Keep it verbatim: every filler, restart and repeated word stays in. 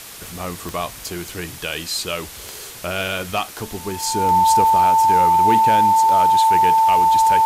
from home for about two or three days, so uh, that coupled with some stuff that I had to do over the weekend, I just figured I would just take